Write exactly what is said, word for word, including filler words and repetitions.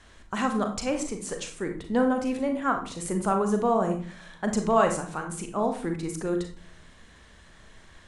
I have not tasted such fruit, no, not even in Hampshire, since I was a boy, and to boys I fancy all fruit is good.